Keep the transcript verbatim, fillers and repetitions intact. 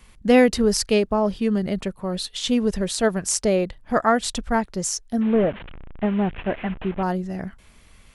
There, to escape all human intercourse, she with her servants stayed, her arts to practice, and lived, and left her empty body there.